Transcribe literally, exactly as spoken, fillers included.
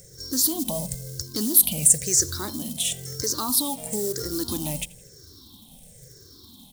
The sample, in this case a piece of cartilage, is also cooled in liquid nitrogen.